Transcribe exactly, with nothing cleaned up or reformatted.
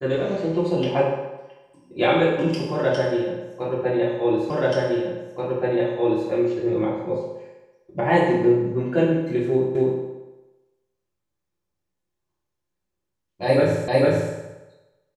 خلي بالك عشان توصل لحد يا عم قول في قارة تانية، في قارة تانية خالص، قارة تانية، في قارة تانية خالص، فاهم؟ مش لازم يبقى معاك في مصر. عادي ب- بمكالمة تليفون. ايوه بس ايوه. بس